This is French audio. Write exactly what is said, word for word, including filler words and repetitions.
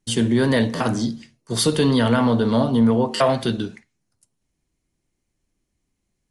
Monsieur Lionel Tardy, pour soutenir l'amendement numéro quarante-deux.